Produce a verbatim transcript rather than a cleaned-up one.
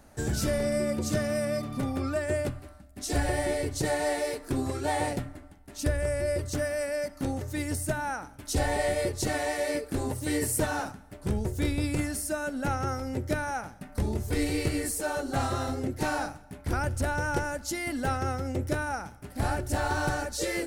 Ce-ce-cule, ce-ce-cule, ce-ce cu fisa, ce-ce cu fisa, cu fisa lanka, cu fisa lanka, katachi lanka, katachi